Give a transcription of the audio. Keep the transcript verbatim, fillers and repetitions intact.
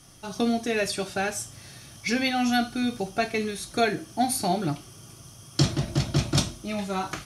Remonter à la surface. Je mélange un peu pour pas qu'elles ne se collent ensemble. Et on va